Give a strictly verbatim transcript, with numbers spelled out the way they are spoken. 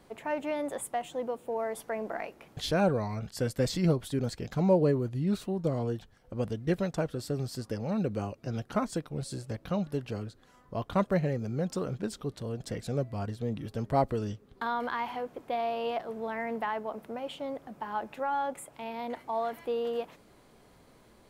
The Trojans, especially before spring break. Shadron says that she hopes students can come away with useful knowledge about the different types of substances they learned about and the consequences that come with the drugs, while comprehending the mental and physical toll it takes on their bodies when used improperly. Um, I hope they learn valuable information about drugs and all of the